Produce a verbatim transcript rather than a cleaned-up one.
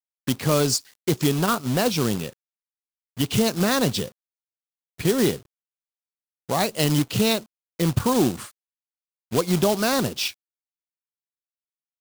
Because if you're not measuring it, you can't manage it, period, right? And you can't improve what you don't manage.